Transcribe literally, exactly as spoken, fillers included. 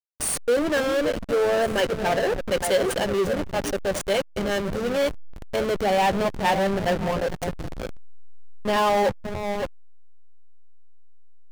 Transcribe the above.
spoon on your mica powder mixes. I'm using a popsicle stick, and I'm doing it in the diagonal pattern that I want it to be. Now,